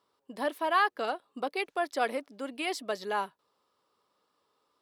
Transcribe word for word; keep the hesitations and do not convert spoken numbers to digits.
धड़फड़ा कऽ बकेट पर चढ़ैत दुर्गेश बजलाह।